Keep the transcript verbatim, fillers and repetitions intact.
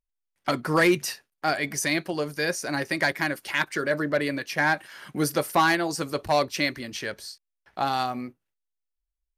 a great uh, example of this, and I think I kind of captured everybody in the chat, was the finals of the P O G Championships. Um,